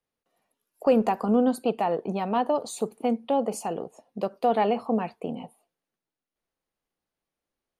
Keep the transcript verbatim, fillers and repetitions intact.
Cuenta con un hospital llamado Subcentro de Salud Doctor Alejo Martínez.